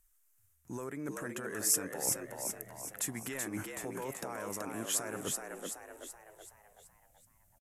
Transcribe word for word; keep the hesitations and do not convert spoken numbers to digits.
Loading the printer is simple. To begin, pull both dials on each side of the